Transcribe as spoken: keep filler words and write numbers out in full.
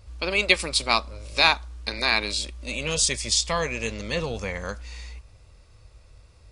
But the main difference about that and that is, you notice if you started in the middle there,